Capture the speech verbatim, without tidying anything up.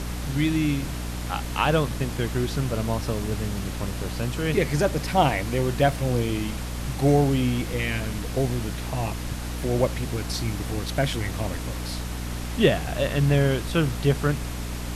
really, I, I don't think they're gruesome, but I'm also living in the twenty-first century. Yeah, because at the time, they were definitely gory and over the top for what people had seen before, especially in comic books. Yeah, and they're sort of different